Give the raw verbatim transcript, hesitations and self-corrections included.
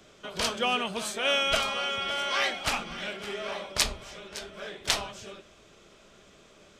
جان حسین